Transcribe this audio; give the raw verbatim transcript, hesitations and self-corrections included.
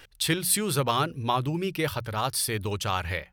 چِھلسیؤ زبان معدومی کے خطرات سے دو چار ہے۔